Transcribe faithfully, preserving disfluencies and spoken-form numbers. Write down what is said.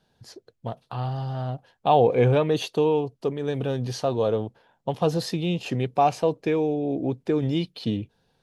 Ma- Ah, ah, ó, eu realmente tô, tô me lembrando disso agora. Vamos fazer o seguinte, me passa o teu, o teu nick.